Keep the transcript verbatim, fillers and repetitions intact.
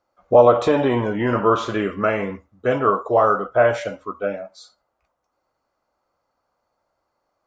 While attending the University of Maine, Bender acquired a passion for dance.